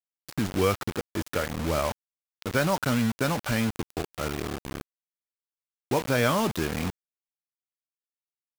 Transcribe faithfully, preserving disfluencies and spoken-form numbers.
His work is going well, but they're not going, they're not paying for portfolio review. What they are doing